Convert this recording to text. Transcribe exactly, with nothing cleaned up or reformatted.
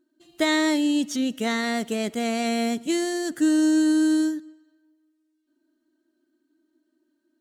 大地かけてゆく